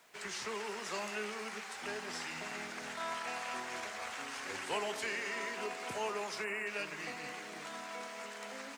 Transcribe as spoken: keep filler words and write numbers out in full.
Quelque chose en nous de Tennessee, cette volonté de prolonger la nuit.